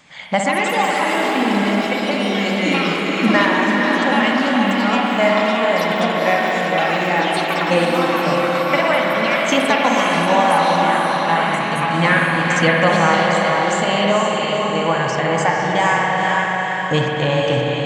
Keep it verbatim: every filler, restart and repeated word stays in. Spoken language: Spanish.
La cerveza de Heineken es nada, ¿no? Dentro de encontrarse en la vida que gusto. Pero bueno, sí está como de moda ahora en Argentina, en ciertos bares de cero, de bueno, cerveza pirata, este, que